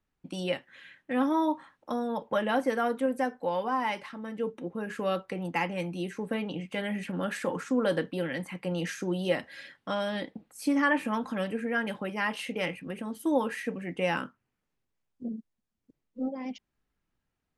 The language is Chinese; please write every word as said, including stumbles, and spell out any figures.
低。然后，嗯，我了解到就是在国外，他们就不会说给你打点滴，除非你是真的是什么手术了的病人才给你输液。嗯，其他的时候可能就是让你回家吃点维生素，是不是这样？嗯，应该是。